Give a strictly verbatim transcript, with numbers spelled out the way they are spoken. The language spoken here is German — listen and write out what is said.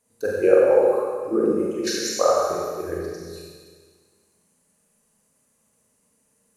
daher auch nur in englischer Sprache erhältlich.